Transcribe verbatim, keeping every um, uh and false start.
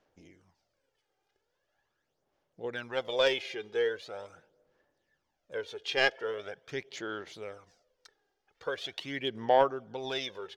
you. Lord, in Revelation, there's a, there's a chapter that pictures the persecuted, martyred believers